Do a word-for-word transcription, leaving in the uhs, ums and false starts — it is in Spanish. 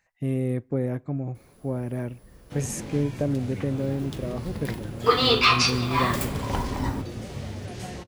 eh, pueda como cuadrar. Pues es que también dependo de mi trabajo, pero bueno, ahí, ahí voy mirando.